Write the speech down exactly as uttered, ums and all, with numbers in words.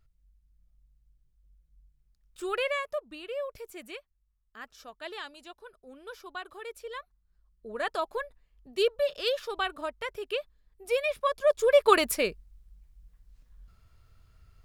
চোরেরা এত বেড়ে উঠেছে যে আজ সকালে আমি যখন অন্য শোবার ঘরে ছিলাম ওরা তখন দিব্যি এই শোবার ঘরটা থেকে জিনিসপত্র চুরি করেছে!